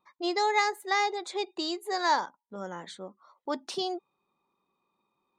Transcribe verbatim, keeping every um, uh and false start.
你都让 Slide 吹笛子了，罗拉说。我听